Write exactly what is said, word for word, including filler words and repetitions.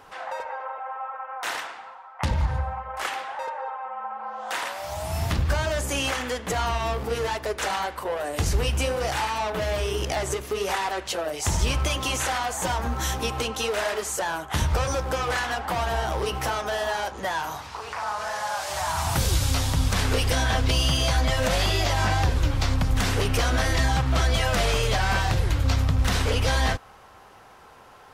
Underdog, we like a dark horse. We do it our way, as if we had our choice. You think you saw something, you think you heard a sound. Go look around the corner, we coming up now. We coming up now. We gonna be on your radar. We coming up on your radar. We gonna